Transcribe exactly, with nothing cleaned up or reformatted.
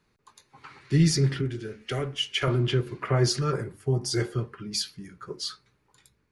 These included a Dodge Challenger for Chrysler and Ford Zephyr police vehicles.